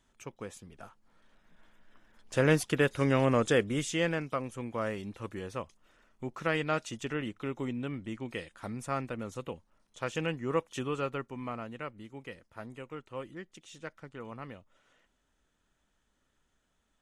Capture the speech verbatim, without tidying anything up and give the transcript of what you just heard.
촉구했습니다. 젤렌스키 대통령은 어제 미 씨엔엔 방송과의 인터뷰에서 우크라이나 지지를 이끌고 있는 미국에 감사한다면서도 자신은 유럽 지도자들뿐만 아니라 미국에 반격을 더 일찍 시작하길 원하며